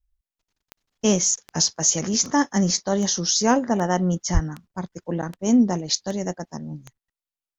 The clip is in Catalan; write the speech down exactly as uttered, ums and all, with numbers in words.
És especialista en història social de l'edat mitjana, particularment de la història de Catalunya.